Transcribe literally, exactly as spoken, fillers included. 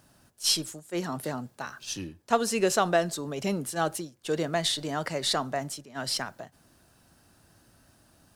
起伏非常非常大。是，他不是一个上班族，每天你知道自己九点半十点要开始上班，几点要下班。